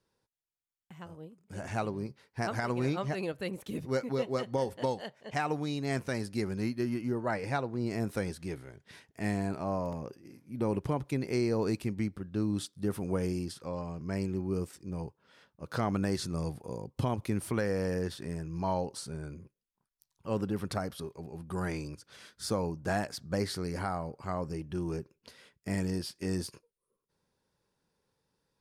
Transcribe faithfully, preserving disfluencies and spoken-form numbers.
Halloween. Uh, Halloween. Ha- I'm Halloween. Thinking of, I'm thinking of Thanksgiving. well, well, well, both, both. Halloween and Thanksgiving. You're right. Halloween and Thanksgiving. And, uh, you know, the pumpkin ale, it can be produced different ways, uh, mainly with, you know, a combination of uh, pumpkin flesh and malts and other different types of, of, of grains. So that's basically how, how they do it. And it's, is